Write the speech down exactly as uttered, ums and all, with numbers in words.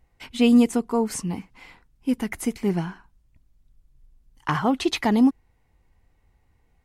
že jí něco kousne. Je tak citlivá. A holčička nemu...